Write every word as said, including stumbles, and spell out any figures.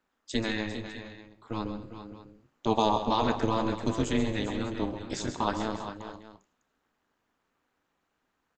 진의 그런 너가 마음에 들어하는 교수 주인의 영향도 있을 거 아니야.